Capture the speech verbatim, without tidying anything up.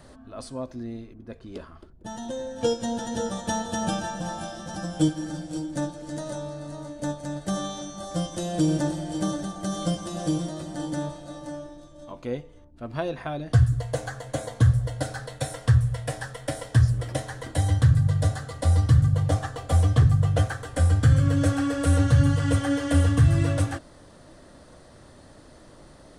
الأصوات اللي بدك إياها. أوكي، فبهاي الحالة